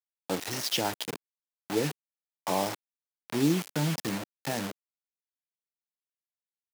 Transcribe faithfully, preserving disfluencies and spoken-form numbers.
of his jacket with a blue fountain pen.